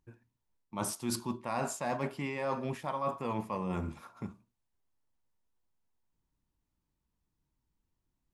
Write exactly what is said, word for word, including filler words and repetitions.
Mas se tu escutar, saiba que é algum charlatão falando.